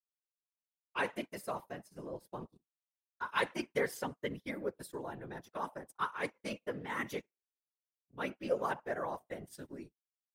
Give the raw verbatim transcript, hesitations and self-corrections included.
I think this offense is a little spunky. I think there's something here with this Orlando Magic offense. I think the Magic might be a lot better offensively